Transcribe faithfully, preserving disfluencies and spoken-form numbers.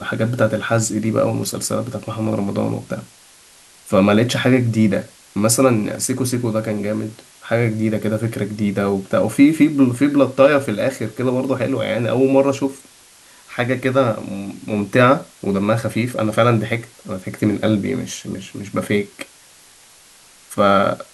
الحاجات بتاعت الحزق دي بقى، والمسلسلات بتاعت محمد رمضان وبتاع. فما لقيتش حاجة جديدة. مثلا سيكو سيكو ده كان جامد، حاجة جديدة كده، فكرة جديدة وبتاع، وفي في بل- في بلطاية في الآخر كده برضه حلوة. يعني أول مرة أشوف حاجة كده م- ممتعة ودمها خفيف. أنا فعلا ضحكت، أنا ضحكت من قلبي، مش مش مش بفيك.